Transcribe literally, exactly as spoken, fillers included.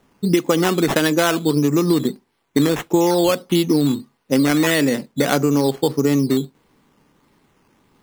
yimɓe ko ñamri Sénégal ɓurdi lollude UNESCO watti ɗum e ñamele ɓe aduna o fof rendi